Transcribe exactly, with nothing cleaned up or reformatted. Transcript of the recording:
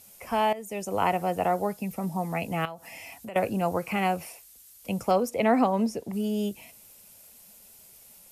because there's a lot of us that are working from home right now that are, you know, we're kind of enclosed in our homes. We